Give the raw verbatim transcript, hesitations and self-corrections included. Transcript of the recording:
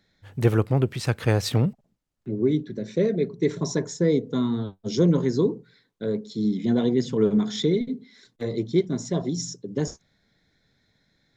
Développement depuis sa création? Oui, tout à fait. Bah, écoutez, France Accès est un jeune réseau, heu, qui vient d'arriver sur le marché, heu, et qui est un service d'ass